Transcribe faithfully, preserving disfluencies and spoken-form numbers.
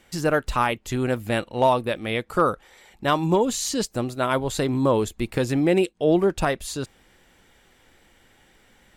that are tied to an event log that may occur. Now, most systems, now I will say most, because in many older type systems,